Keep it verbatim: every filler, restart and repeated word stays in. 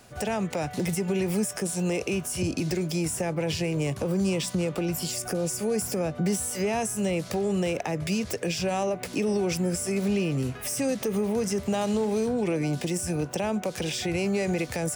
Трампа, где были высказаны эти и другие соображения внешнеполитического свойства, бессвязной, полной обид, жалоб и ложных заявлений. Все это выводит на новый уровень призывы Трампа к расширению американского